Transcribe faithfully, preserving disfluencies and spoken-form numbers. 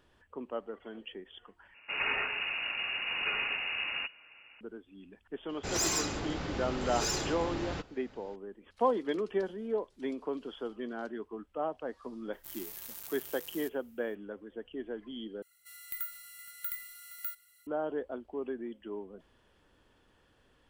con Papa Francesco, Brasile, e sono stati colpiti dalla gioia dei poveri. Poi, venuti a Rio, l'incontro straordinario col Papa e con la Chiesa, questa Chiesa bella, questa Chiesa viva, parlare al cuore dei giovani.